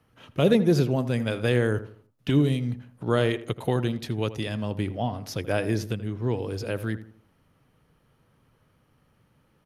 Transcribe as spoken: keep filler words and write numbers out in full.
But I think this is one thing that they're doing right according to what the M L B wants. Like that is the new rule, is every